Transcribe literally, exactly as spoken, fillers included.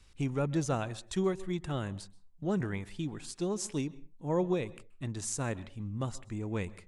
He rubbed his eyes two or three times, wondering if he were still asleep or awake, and decided he must be awake.